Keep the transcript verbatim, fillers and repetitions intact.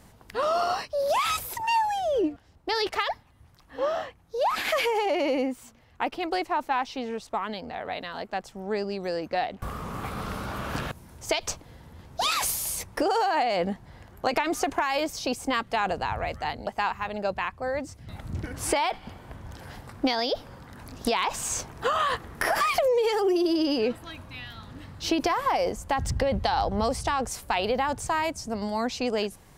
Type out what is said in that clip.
Yes, Millie! Millie, come. Yes! I can't believe how fast she's responding there right now. Like, that's really, really good. Sit. Yes! Good. Like, I'm surprised she snapped out of that right then without having to go backwards. Sit. Millie. Yes. Good, Millie. She's like down. She does. That's good though. Most dogs fight it outside, so the more she lays